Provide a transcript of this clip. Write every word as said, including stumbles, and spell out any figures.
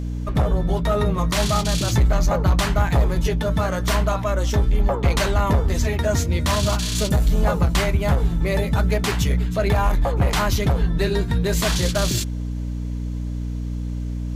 ਘਰੋਂ ਬੋਤਲ ਮੰਗਾਉਂਦਾ ਮੈਂ ਤਾਂ ਸਿੱਧਾ ਸਾਦਾ ਬੰਦਾ ਐਵੇਂ ਚਿੱਤ ਪਰ ਚਾਹੁੰਦਾ ਪਰ ਛੋਟੀ ਮੋਟੀ ਗੱਲਾਂ ਉੱਤੇ ਸਟੇਟਸ ਨਹੀਂ ਪਾਉਂਦਾ ਸੁਨੱਖੀਆਂ ਬਥੇਰੀਆਂ ਮੇਰੇ ਅੱਗੇ ਪਿੱਛੇ ਪਰ ਯਾਰ ਮੈਂ ਆਸ਼ਿਕ ਦਿਲ ਦੇ ਸੱਚੇ ਦਸ